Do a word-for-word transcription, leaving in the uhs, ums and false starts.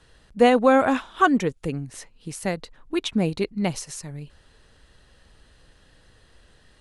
There were a hundred things, he said, which made it necessary.